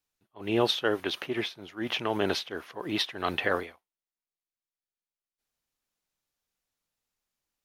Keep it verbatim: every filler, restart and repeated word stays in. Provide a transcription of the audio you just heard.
O'Neill served as Peterson's regional minister for Eastern Ontario.